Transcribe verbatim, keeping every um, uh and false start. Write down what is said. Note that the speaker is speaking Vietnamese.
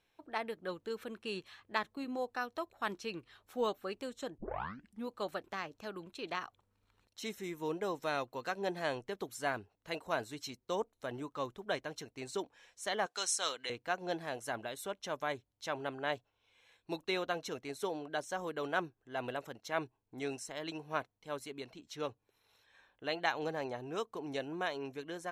đã được đầu tư phân kỳ, đạt quy mô cao tốc hoàn chỉnh, phù hợp với tiêu chuẩn nhu cầu vận tải theo đúng chỉ đạo. Chi phí vốn đầu vào của các ngân hàng tiếp tục giảm, thanh khoản duy trì tốt và nhu cầu thúc đẩy tăng trưởng tín dụng sẽ là cơ sở để các ngân hàng giảm lãi suất cho vay trong năm nay. Mục tiêu tăng trưởng tín dụng đặt ra hồi đầu năm là mười lăm phần trăm nhưng sẽ linh hoạt theo diễn biến thị trường. Lãnh đạo Ngân hàng Nhà nước cũng nhấn mạnh việc đưa ra